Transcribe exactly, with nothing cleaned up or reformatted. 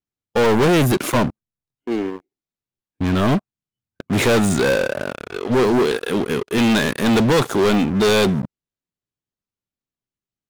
or where is it from? Mm. You know, because uh, w- w- in in the book when the